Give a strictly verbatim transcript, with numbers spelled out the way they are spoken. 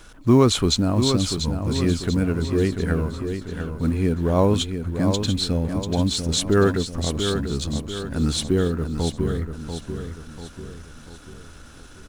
Louis was now Louis sensible was now that he had committed a great error when he had roused against himself at once the spirit of Protestantism and the spirit of Popery.